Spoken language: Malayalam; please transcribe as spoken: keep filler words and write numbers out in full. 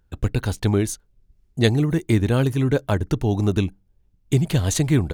പ്പെട്ട കസ്റ്റമേഴ്സ് ഞങ്ങളുടെ എതിരാളികളുടെ അടുത്ത് പോകുന്നതിൽ എനിക്ക് ആശങ്കയുണ്ട്.